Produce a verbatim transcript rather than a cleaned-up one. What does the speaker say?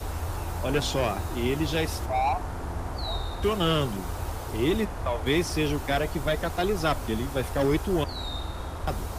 Olha só, ele já está funcionando. Ele talvez seja o cara que vai catalisar, porque ele vai ficar oito anos.